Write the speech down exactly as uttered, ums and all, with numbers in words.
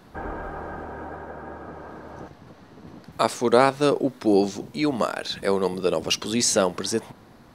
A Alvorada, o Povo e o Mar é o nome da nova exposição presente